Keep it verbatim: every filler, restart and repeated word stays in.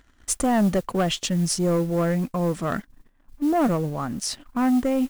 Stand the questions you're worrying over. Moral ones, aren't they?